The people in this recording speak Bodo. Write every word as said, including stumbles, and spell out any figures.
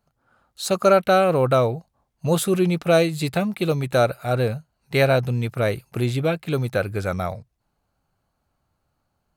चकराता र'डआव मसूरीनिफ्राय जिथाम किल'मितार आरो देहरादूननिफ्राय ब्रैजिबा किल'मितार गोजानाव।